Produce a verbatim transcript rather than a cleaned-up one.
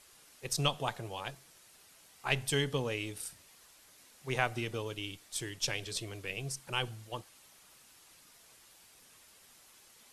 it's not black and white. I do believe we have the ability to change as human beings, and I want